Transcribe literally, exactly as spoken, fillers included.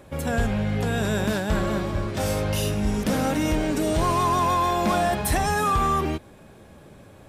텐데 기다림도